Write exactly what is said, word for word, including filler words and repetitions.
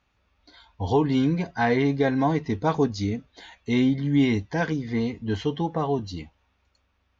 Rowling a également été parodiée et il lui est arrivé de s'auto-parodier.